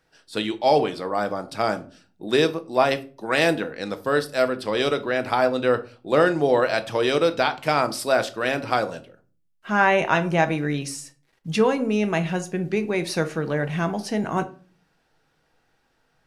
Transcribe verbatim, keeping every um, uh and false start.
so you always arrive on time. Live life grander in the first ever Toyota Grand Highlander. Learn more at toyota.com slash Grand Highlander. Hi, I'm Gabby Reese. Join me and my husband, big wave surfer Laird Hamilton, on